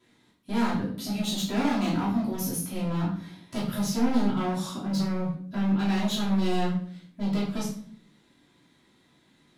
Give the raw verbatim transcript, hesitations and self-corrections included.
Ja, psychische Störungen, auch ein großes Thema. Depressionen auch, also ähm, allein schon eine, eine Depression